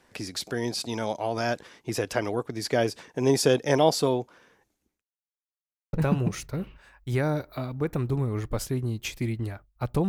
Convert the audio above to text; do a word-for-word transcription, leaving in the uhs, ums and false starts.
He's experienced, you know, all that. He's had time to work with these guys. And then he said, and also... Потому что я об этом думаю уже последние четыре дня. О том,